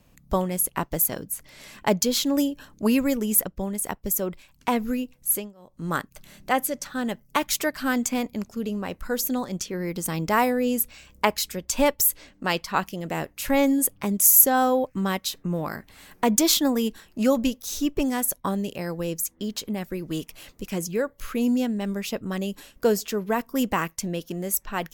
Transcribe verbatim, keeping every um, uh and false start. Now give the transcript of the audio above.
bonus episodes. Additionally, we release a bonus episode every single month. That's a ton of extra content, including my personal interior design diaries, extra tips, my talking about trends, and so much more. Additionally, you'll be keeping us on the airwaves each and every week because your premium membership money goes directly back to making this podcast